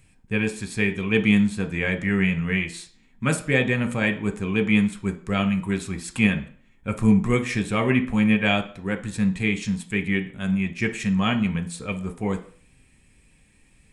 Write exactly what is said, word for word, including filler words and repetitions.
That is to say, the Libyans of the Iberian race must be identified with the Libyans with brown and grizzly skin, of whom Brugsch has already pointed out the representations figured on the Egyptian monuments of the fourth